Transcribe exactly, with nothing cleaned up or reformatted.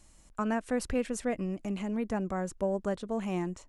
On that first page was written, in Henry Dunbar's bold, legible hand,